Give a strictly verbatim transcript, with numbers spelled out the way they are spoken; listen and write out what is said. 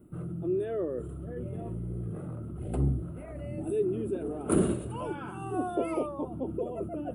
I'm narrower. There you go. There it is. I didn't use that rod. Oh! Oh! Oh! Oh!